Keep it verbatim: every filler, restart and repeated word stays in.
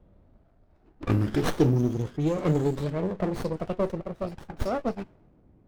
En aquesta monografia analitzarem com ha sigut aquest últim procés expansor des de